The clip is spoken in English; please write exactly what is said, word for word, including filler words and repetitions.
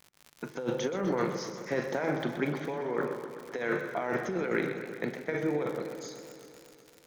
The Germans had time to bring forward their artillery and heavy weapons.